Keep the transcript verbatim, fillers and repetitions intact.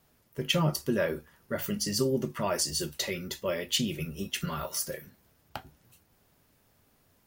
The chart below references all the prizes obtained by achieving each milestone.